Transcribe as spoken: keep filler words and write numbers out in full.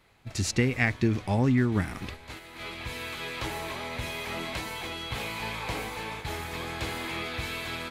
to stay active all year round.